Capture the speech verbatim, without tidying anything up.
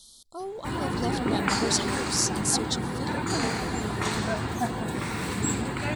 Oh, I have left my mother's house in search of food.